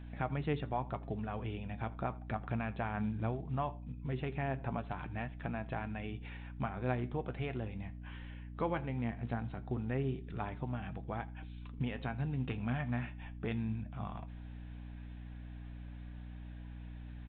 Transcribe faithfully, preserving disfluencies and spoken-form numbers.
นะครับไม่ใช่เฉพาะกับกลุ่มเราเองนะครับกับกับคณาจารย์แล้วนอกไม่ใช่แค่ธรรมศาสตร์นะคณาจารย์ในมหาวิทยาลัยทั่วประเทศเลยเนี่ยก็วันหนึ่งเนี่ยอาจารย์สากุลได้ไลน์เข้ามาบอกว่ามีอาจารย์ท่านหนึ่งเก่งมากนะเป็น